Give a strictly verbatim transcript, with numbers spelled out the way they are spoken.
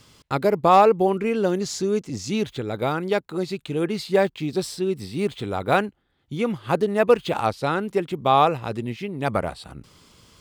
اگر بال باؤنڈری لٲنہِ سۭتۍ زیٖر چھِ لگان یا کٲنٛسہِ کھلٲڑِس یا چیزس سۭتۍ زیٖر چھِ لاگان، یِم حدٕ نٮ۪بر چھِ آسان، تیٚلہِ چھِ بال حدٕ نِش نٮ۪بر آسان۔